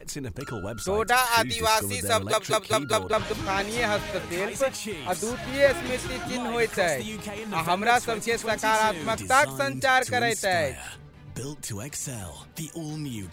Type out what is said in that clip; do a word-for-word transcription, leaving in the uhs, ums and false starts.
टोडा आदिवासी सब सब सब सब सब सब स्थानीय हस्तशिल्प अद्वितीय स्मृति चिन्ह होइत अछि आ हमरा सबके सकारात्मकताक संचार करैत अछि।